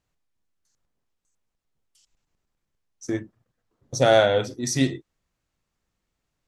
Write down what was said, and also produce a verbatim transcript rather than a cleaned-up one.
Sí. O sea, y sí,